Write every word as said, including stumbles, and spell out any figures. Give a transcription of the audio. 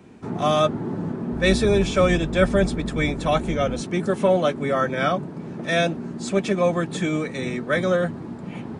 Uh, basically to show you the difference between talking on a speakerphone like we are now and switching over to a regular